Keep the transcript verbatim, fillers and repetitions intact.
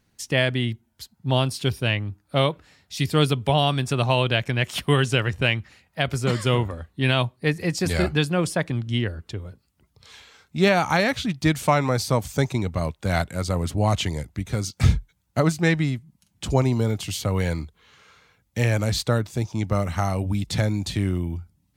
stabby monster thing. Oh, she throws a bomb into the holodeck and that cures everything. Episode's over. You know, it, it's just yeah. there's no second gear to it. Yeah, I actually did find myself thinking about that as I was watching it, because I was maybe twenty minutes or so in, and I started thinking about how we tend to